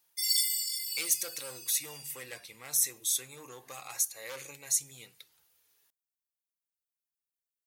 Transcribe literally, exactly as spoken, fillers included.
Esta traducción fue la que más se usó en Europa hasta el Renacimiento.